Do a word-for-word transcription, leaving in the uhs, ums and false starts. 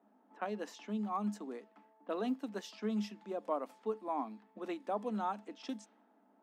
Tie the string onto it. The length of the string should be about a foot long. With a double knot, it should